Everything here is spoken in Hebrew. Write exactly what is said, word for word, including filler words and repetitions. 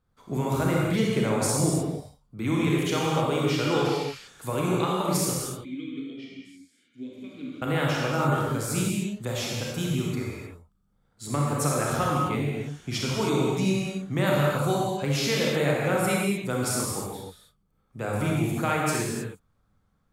ובמחנה בירקנאו הסמוך, ביולי אלף תשע מאות ארבעים ושלוש, כבר היו ארבע משרפות פעילות באושוויץ, והוא הפך למחנה ההשמדה המרכזי והשיטתי ביותר. זמן קצר לאחר מכן, השלחו יהודים מהרכבות הישר אל תאי הגזים והמשרפות. באביב ובקיץ